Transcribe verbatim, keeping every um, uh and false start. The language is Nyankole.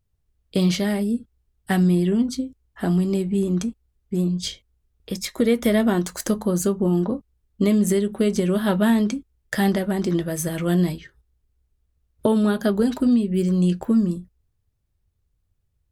enjaahi, ameerungi hamwe n'ebindi bingi. Ekikureetera abantu kutokooza obwongo n'emize erikwegyerwa aha bandi kandi abandi nibazaarwa nayo. Omu mwaka gw'enkumi ibiri niikumi